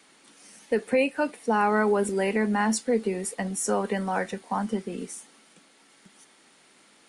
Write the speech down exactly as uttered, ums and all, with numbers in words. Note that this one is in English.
The pre-cooked flour was later mass-produced and sold in larger quantities.